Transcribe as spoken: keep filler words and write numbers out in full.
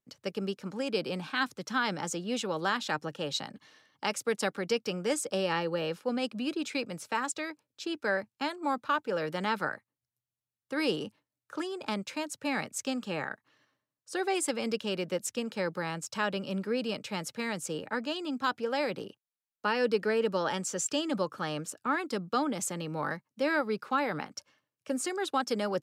that can be completed in half the time as a usual lash application. Experts are predicting this A I wave will make beauty treatments faster, cheaper, and more popular than ever. three. Clean and transparent skincare. Surveys have indicated that skincare brands touting ingredient transparency are gaining popularity. Biodegradable and sustainable claims aren't a bonus anymore, they're a requirement. Consumers want to know what